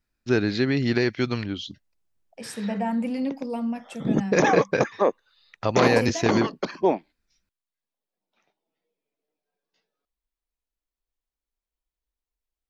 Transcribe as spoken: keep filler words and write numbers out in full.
derece bir hile yapıyordum diyorsun. İşte beden dilini kullanmak çok önemli. Ama yani Gerçekten sebep